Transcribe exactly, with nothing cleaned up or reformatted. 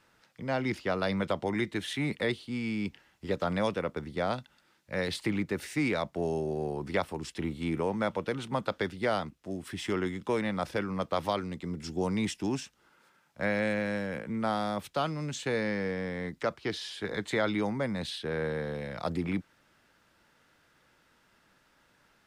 Είναι αλήθεια, αλλά η μεταπολίτευση έχει για τα νεότερα παιδιά ε, στυλιτευθεί από διάφορους τριγύρω, με αποτέλεσμα τα παιδιά που φυσιολογικό είναι να θέλουν να τα βάλουν και με τους γονείς τους, ε, να φτάνουν σε κάποιες έτσι αλλοιωμένες ε, αντιλήψεις.